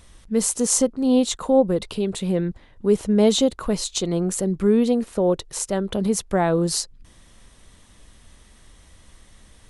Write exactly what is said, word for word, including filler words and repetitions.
Mister Sidney H. Corbett came to him with measured questionings and brooding thought stamped on his brows.